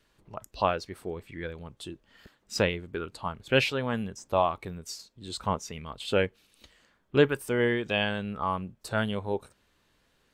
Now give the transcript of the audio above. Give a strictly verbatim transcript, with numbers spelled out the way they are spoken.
like pliers before if you really want to save a bit of time, especially when it's dark and it's you just can't see much. So loop it through, then um, turn your hook